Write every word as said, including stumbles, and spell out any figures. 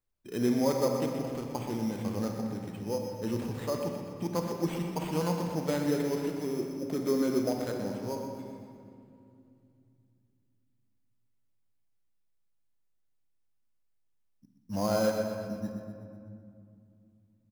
Elle est moins appris pour faire passer le message à n'importe qui, tu vois. Et je trouve ça tout, tout à fait aussi passionnant que trouver un diagnostic ou que donner le bon traitement, tu vois. Ouais,